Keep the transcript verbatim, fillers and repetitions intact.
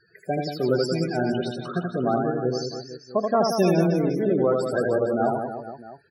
Thanks for listening, and just a quick reminder, this podcast soon really works by word of mouth.